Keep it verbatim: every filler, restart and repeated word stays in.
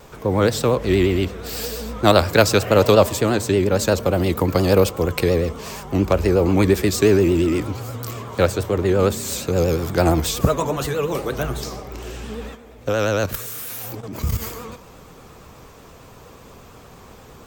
Como eso, y nada, gracias para toda la afición y gracias para mis compañeros porque un partido muy difícil y gracias por Dios, eh, ganamos. Franco, ¿cómo ha sido el gol? Cuéntanos. Eh,